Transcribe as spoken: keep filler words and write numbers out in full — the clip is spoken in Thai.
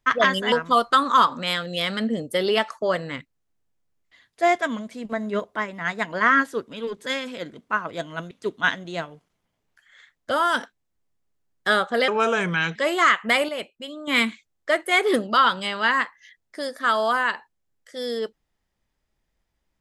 อย่างนี้มุกเขาต้องออกแนวเนี้ยมันถึงจะเรียกคนน่ะเจ๊แต่บางทีมันเยอะไปนะอย่างล่าสุดไม่รู้เจ๊เห็นหรือเปล่าอย่างเรามีจุกมาอันเดียวก็เออเขาเรียกว่าอะไรนะก็อยากได้เรตติ้งไงก็เจ๊ถึงบอกไงว่าคือเขาอะคือ